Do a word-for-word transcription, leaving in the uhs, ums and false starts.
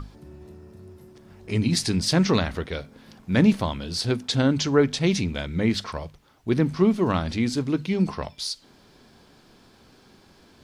In East and Central Africa, many farmers have turned to rotating their maize crop with improved varieties of legume crops.